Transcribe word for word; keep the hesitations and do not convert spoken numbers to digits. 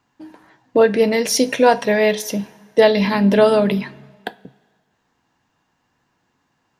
Volvió en el ciclo Atreverse, de Alejandro Doria.